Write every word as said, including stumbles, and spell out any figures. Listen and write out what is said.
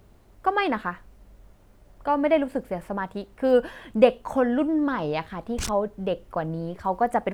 ก็ไม่นะคะก็ไม่ได้รู้สึกเสียสมาธิคือเด็กคนรุ่นใหม่อะค่ะที่เขาเด็กกว่านี้เขาก็จะเป็น